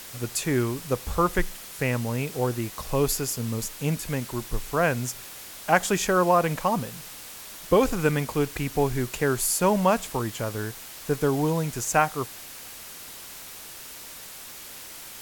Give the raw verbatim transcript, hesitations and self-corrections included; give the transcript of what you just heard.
The two, the perfect family or the closest and most intimate group of friends, actually share a lot in common. Both of them include people who care so much for each other that they're willing to sacrifice